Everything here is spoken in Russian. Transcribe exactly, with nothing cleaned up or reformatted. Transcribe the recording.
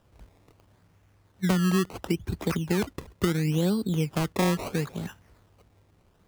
Бандитский Петербург, передел, девятая серия.